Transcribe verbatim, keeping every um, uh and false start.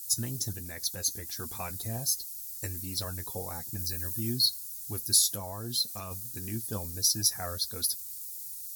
Listening to the Next Best Picture podcast, and these are Nicole Ackman's interviews with the stars of the new film Missus Harris Goes to